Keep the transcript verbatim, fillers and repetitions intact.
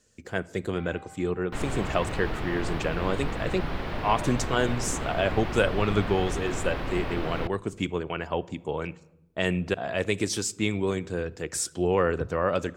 you kind of think of a medical field or thinking of healthcare careers in general. I think I think oftentimes I hope that one of the goals is that they, they want to work with people, they want to help people. And and I think it's just being willing to, to explore that there are other